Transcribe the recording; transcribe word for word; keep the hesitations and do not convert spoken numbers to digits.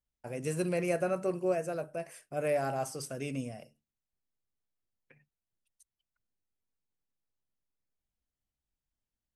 आ गए। जिस दिन मैं नहीं आता ना तो उनको ऐसा लगता है अरे यार आज तो सर ही नहीं आए।